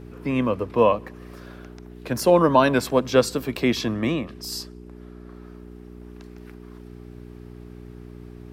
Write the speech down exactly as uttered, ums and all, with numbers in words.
theme of the book. Can someone remind us what justification means?